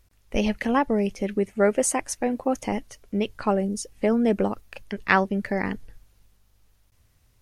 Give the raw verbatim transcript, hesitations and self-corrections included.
They have collaborated with Rover Saxophone Quartet, Nick Collins, Phil Niblock, and Alvin Curran.